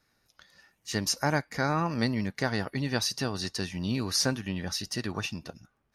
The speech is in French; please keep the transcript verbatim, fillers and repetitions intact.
James Alaka mène une carrière universitaire aux États-Unis au sein de l'Université de Washington.